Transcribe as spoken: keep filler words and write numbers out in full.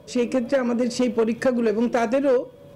সেই ক্ষেত্রে আমাদের সেই পরীক্ষাগুলো এবং তাদেরও